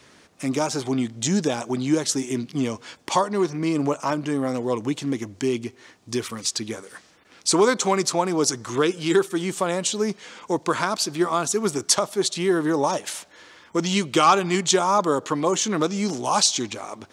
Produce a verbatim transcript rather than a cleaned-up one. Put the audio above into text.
And God says, when you do that, when you actually, you know, partner with me in what I'm doing around the world, we can make a big difference together. So whether twenty twenty was a great year for you financially, or perhaps if you're honest, it was the toughest year of your life. Whether you got a new job or a promotion, or whether you lost your job,